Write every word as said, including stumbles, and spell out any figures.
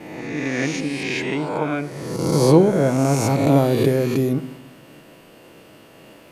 So ein Handler, der den